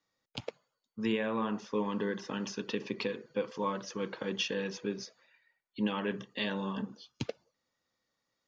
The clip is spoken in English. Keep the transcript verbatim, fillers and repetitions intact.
The airline flew under its own certificate, but flights were codeshares with United Airlines.